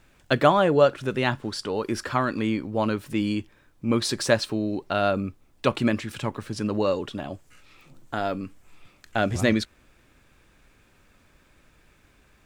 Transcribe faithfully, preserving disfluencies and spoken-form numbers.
A guy I worked with at the Apple Store is currently one of the most successful um, documentary photographers in the world now. Um, um, his wow. name is...